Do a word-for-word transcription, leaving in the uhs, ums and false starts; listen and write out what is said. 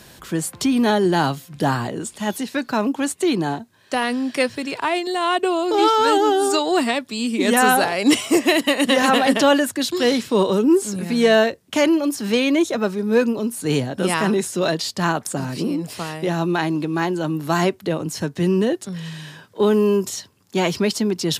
Christina Love da ist. Herzlich willkommen, Christina. Danke für die Einladung. Ich bin so happy, hier ja, zu sein. Wir haben ein tolles Gespräch vor uns. Ja. Wir kennen uns wenig, aber wir mögen uns sehr. Das ja. kann ich so als Start sagen. Auf jeden Fall. Wir haben einen gemeinsamen Vibe, der uns verbindet. Mhm. Und ja, ich möchte mit dir